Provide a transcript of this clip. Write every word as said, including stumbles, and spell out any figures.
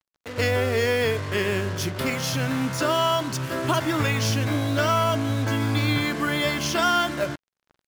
Education dumped, population numbed, inebriation.